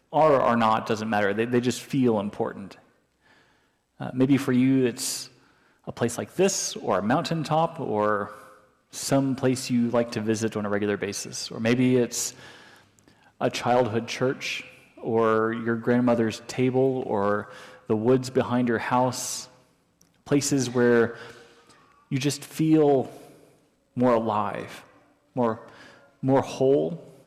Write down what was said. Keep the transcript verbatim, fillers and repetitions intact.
are or not doesn't matter. They, they just feel important. Uh, maybe for you it's a place like this, or a mountaintop, or some place you like to visit on a regular basis. Or maybe it's a childhood church, or your grandmother's table, or the woods behind your house. Places where you just feel more alive, more, more whole,